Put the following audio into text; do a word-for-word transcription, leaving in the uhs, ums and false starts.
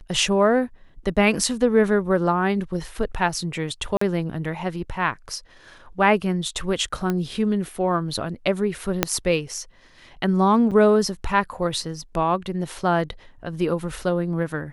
Ashore, the banks of the river were lined with foot passengers toiling under heavy packs, wagons to which clung human forms on every foot of space, and long rows of pack horses bogged in the flood of the overflowing river.